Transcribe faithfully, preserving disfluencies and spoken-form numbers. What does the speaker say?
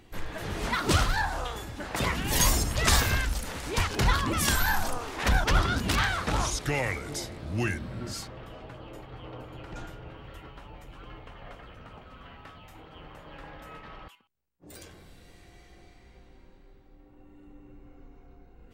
Scarlet wins.